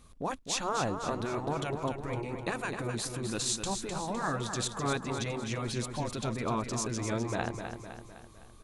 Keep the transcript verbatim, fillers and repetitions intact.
What child under a modern upbringing ever goes through the stuffy horrors described in James Joyce's Portrait of the Artist as a young man?